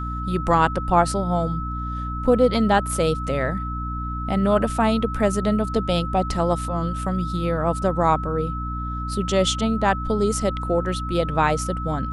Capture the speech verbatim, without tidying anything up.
You brought the parcel home, put it in that safe there, and notifying the president of the bank by telephone from here of the robbery, suggesting that police headquarters be advised at once.